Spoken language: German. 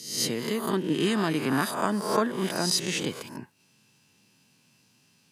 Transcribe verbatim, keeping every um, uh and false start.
Zelte konnten ehemalige Nachbarn voll und ganz bestätigen.